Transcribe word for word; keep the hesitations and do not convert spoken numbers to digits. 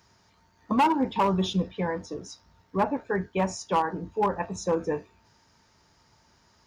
Among her television appearances, Rutherford guest starred in four episodes of